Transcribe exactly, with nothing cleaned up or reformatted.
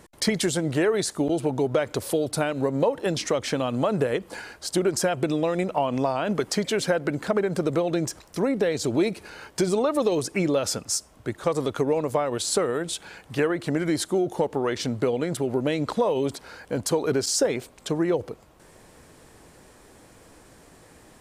Teachers in Gary schools will go back to full-time remote instruction on Monday. Students have been learning online, but teachers had been coming into the buildings three days a week to deliver those e-lessons. Because of the coronavirus surge, Gary Community School Corporation buildings will remain closed until it is safe to reopen.